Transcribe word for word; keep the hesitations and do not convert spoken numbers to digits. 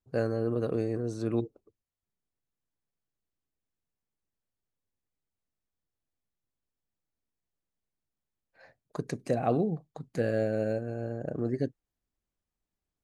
أنا بدأوا ينزلوه. كنت بتلعبوه؟ كنت آه، ما دي كانت.